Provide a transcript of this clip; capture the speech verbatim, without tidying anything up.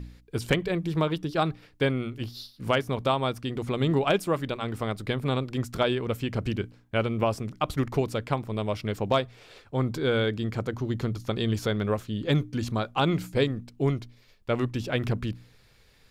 es fängt endlich mal richtig an, denn ich weiß noch damals gegen Doflamingo, als Ruffy dann angefangen hat zu kämpfen, dann ging es drei oder vier Kapitel. Ja, dann war es ein absolut kurzer Kampf und dann war es schnell vorbei. Und äh, gegen Katakuri könnte es dann ähnlich sein, wenn Ruffy endlich mal anfängt und da wirklich ein Kapitel